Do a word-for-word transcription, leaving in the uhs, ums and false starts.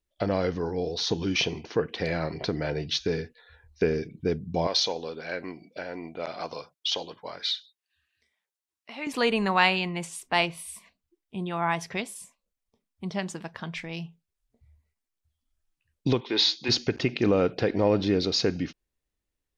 an overall solution for a town to manage their their their biosolid and and uh, other solid waste. Who's leading the way in this space in your eyes, Chris, in terms of a country? Look, this this particular technology, as I said before,